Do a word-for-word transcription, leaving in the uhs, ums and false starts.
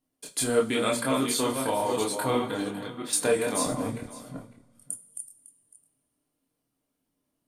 To have been uncovered so far was cocaine, steak and something.